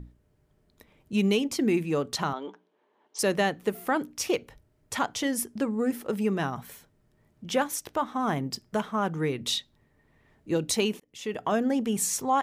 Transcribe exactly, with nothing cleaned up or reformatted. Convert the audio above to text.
You need to move your tongue so that the front tip touches the roof of your mouth, just behind the hard ridge. Your teeth should only be slightly